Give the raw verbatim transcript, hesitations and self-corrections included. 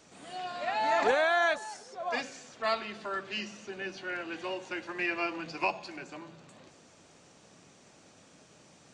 Yes! This rally for peace in Israel is also for me a moment of optimism.